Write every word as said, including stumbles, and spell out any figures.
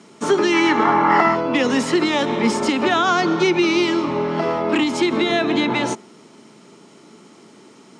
Белый свет без тебя не бил, при тебе в небес.